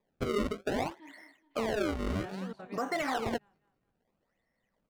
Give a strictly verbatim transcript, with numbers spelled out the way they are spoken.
¿Vos tenés algún